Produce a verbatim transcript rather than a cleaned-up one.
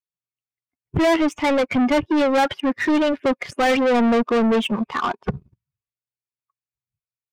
Throughout his time at Kentucky, Rupp's recruiting focused largely on local and regional talent.